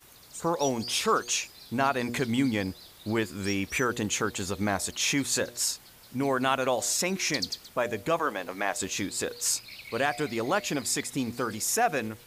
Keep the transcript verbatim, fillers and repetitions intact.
her own church not in communion with the Puritan churches of Massachusetts, nor not at all sanctioned by the government of Massachusetts. But after the election of sixteen thirty-seven,